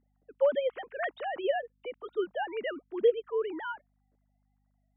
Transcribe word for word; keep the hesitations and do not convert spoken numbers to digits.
இப்போதைய சங்கராச்சாரியார் திப்பு சுல்தானிடம் உதவி கூறினார்.